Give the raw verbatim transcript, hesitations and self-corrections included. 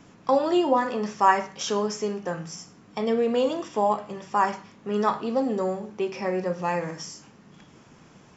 Only one in five show symptoms, and the remaining four in five may not even know they carry the virus.